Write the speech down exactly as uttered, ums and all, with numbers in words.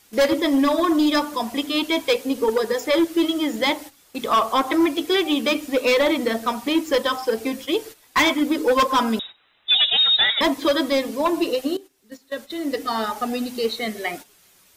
there is a no need of complicated technique over the self-healing is that it automatically detects the error in the complete set of circuitry and it will be overcoming. And so that there won't be any disruption in the communication line.